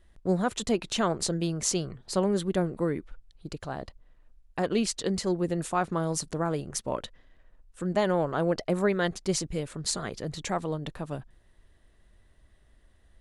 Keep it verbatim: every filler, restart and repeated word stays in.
"We'll have to take a chance on being seen, so long as we don't group," he declared. "At least until within five miles of the rallying spot. From then on, I want every man to disappear from sight and to travel undercover."